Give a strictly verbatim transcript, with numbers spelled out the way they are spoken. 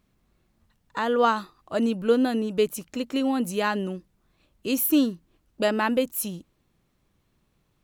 Alua oniblononi beti kliklik ngondianu isi kpem mabe tii.